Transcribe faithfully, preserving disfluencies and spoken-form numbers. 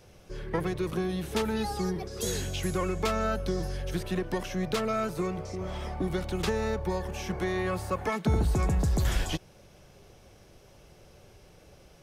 En vrai de vrai il faut les sous. Je suis dans le bateau, je vais skier ports, je suis dans la zone. Ouverture des portes, je suis payé, ça parle de somme.